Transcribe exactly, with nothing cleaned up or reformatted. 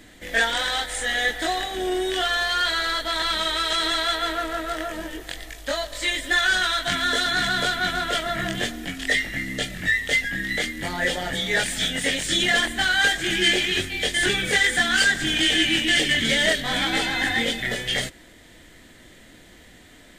Práce toulávám, to přiznávám. Májová víra stín si síra stáří, slunce září, je máj.